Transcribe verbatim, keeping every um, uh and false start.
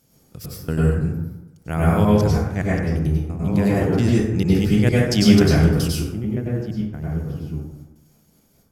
人，然后他看你应该，我记得你你应该在机会讲一本书，应该在机会讲一本书。